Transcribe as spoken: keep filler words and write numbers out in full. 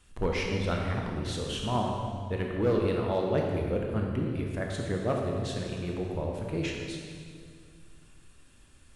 Portion is unhappily so small that it will in all likelihood undo the effects of your loveliness and amiable qualifications.